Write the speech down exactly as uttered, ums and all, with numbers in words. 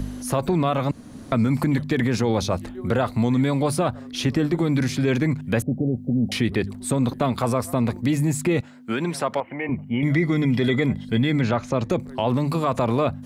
сату нарығын мүмкіндіктерге жол ашады. Бірақ мұнымен қоса шетелдік өндірушілердің бәсекелестігін күшейтеді. Сондықтан қазақстандық бизнеске өнім сапасы мен еңбек өнімділігін үнемі жақсартып, алдыңғы қатарлы